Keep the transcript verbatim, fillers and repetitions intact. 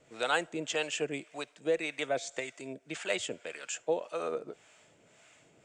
the nineteenth century with very devastating deflation periods. Or, uh,